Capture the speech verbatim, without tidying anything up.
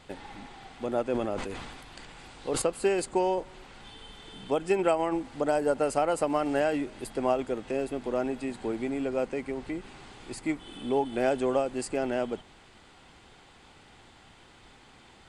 बनाते बनाते, और सबसे इसको वर्जिन रावण बनाया जाता है। सारा सामान नया इस्तेमाल करते हैं, इसमें पुरानी चीज़ कोई भी नहीं लगाते, क्योंकि इसकी लोग नया जोड़ा जिसके यहाँ नया बच्चा